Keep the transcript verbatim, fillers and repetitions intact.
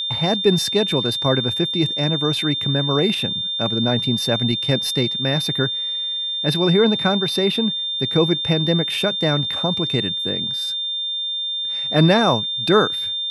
had been scheduled as part of a fiftieth anniversary commemoration of the nineteen seventy Kent State Massacre. As we'll hear in the conversation, the COVID pandemic shutdown complicated things. And now, D E R F,